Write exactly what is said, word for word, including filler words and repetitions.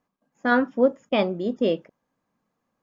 Some foods can be taken.